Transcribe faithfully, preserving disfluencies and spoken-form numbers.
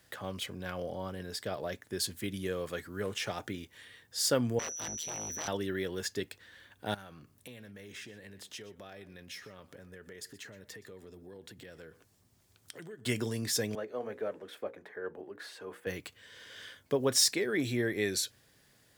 comes from now on, and it's got like this video of like real choppy, somewhat uncanny valley realistic um, animation, and it's Joe Biden and Trump, and they're basically trying to take over the world together. And we're giggling, saying like, "Oh my God, it looks fucking terrible. It looks so fake." But what's scary here is